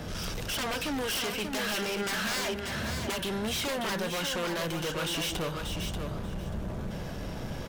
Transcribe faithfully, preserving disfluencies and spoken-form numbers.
شما که مشرفید به همه محل، مگه میشه اومده باشه و ندیده باشیش تو؟